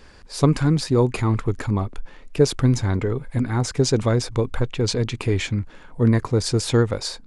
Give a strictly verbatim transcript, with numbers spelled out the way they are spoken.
Sometimes the old count would come up, kiss Prince Andrew, and ask his advice about Petya's education or Nicholas's service.